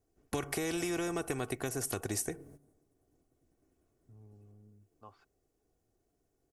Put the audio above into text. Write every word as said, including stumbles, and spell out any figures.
¿Por qué el libro de matemáticas está triste? Mm, no sé.